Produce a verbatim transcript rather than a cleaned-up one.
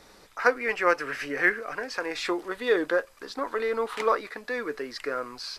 I hope you enjoyed the review. I know it's only a short review, but there's not really an awful lot you can do with these guns.